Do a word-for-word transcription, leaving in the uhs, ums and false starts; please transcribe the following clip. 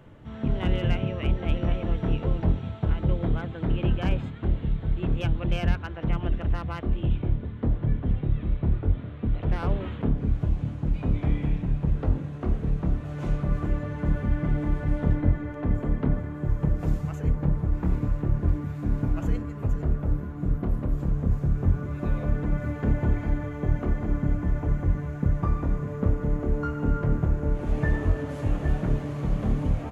Innalillahi wa inna ilaihi rajiun. Aduh, gantung diri guys di tiang bendera kantor camat Kertapati. Gak tahu.